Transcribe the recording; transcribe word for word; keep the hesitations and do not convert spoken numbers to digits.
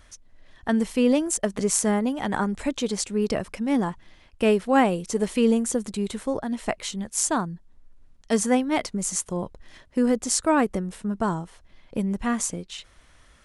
and the feelings of the discerning and unprejudiced reader of Camilla gave way to the feelings of the dutiful and affectionate son, as they met Missus Thorpe, who had descried them from above, in the passage.